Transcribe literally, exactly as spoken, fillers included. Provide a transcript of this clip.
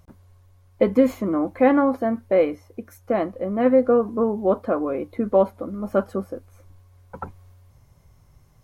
Additional canals and bays extend a navigable waterway to Boston, Massachusetts.